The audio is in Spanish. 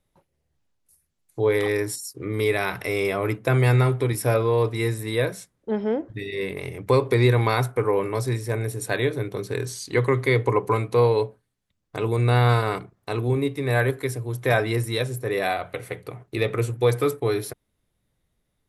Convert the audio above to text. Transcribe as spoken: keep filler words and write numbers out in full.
Pues mira, eh, ahorita me han autorizado diez días. Ujú. De- puedo pedir más, pero no sé si sean necesarios. Entonces, yo creo que por lo pronto alguna, algún itinerario que se ajuste a diez días estaría perfecto. Y de presupuestos, pues